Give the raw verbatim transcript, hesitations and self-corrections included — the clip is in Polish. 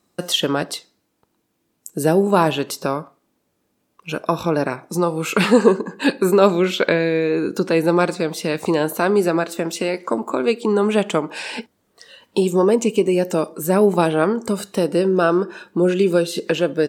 zatrzymać, zauważyć to, że o cholera, znowuż, znowuż yy, tutaj zamartwiam się finansami, zamartwiam się jakąkolwiek inną rzeczą. I w momencie, kiedy ja to zauważam, to wtedy mam możliwość, żeby